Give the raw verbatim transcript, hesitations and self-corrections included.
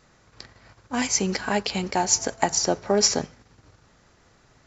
I think I can guess at the person.